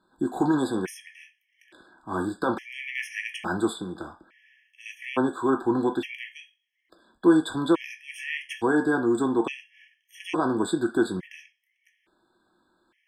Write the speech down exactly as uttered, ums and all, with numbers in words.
이 고민이 생겼습니다. 아, 일단 안 좋습니다. 아니, 그걸 보는 것도 또 이 점점 저에 대한 의존도가 가는 것이 느껴집니다.